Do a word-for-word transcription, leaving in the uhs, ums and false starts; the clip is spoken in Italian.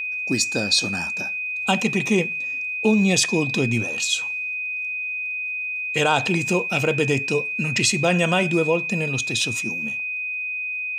questa sonata, anche perché ogni ascolto è diverso. Eraclito avrebbe detto: non ci si bagna mai due volte nello stesso fiume.